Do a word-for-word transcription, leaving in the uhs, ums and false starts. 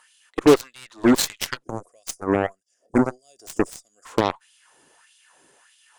It was indeed Lucy tripping across the lawn, and the lightest of summer frocks.